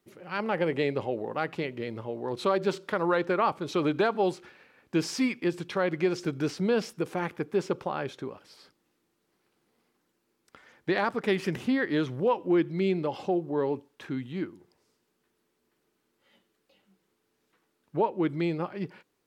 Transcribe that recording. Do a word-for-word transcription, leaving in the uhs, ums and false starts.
I'm not going to gain the whole world. I can't gain the whole world. So I just kind of write that off. And so the devil's deceit is to try to get us to dismiss the fact that this applies to us. The application here is, what would mean the whole world to you? What would mean,